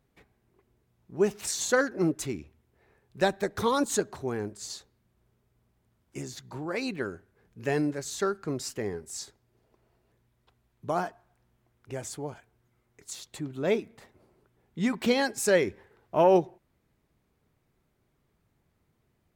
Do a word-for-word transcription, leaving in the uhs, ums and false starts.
with certainty that the consequence is greater than the circumstance. But guess what? It's too late. You can't say, oh,